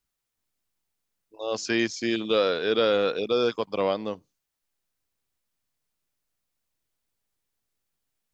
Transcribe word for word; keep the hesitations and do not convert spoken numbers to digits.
No, sí, sí, la- era, era de contrabando.